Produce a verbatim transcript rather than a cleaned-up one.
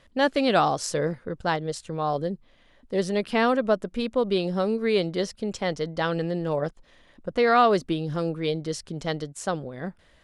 "Nothing at all, sir," replied Mister Maldon. "There's an account about the people being hungry and discontented down in the north, but they are always being hungry and discontented somewhere.